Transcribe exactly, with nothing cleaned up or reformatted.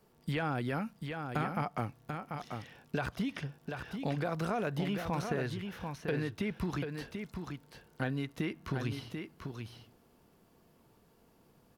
Ya, ya, ya, ya, a, a, a, a. L'article, l'article, on gardera la diri française. Un été pourri. Un été pourri. Un été pourri.